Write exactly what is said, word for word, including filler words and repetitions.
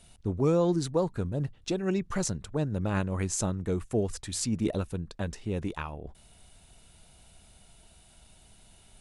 The world is welcome and generally present when the man or his son go forth to see the elephant and hear the owl.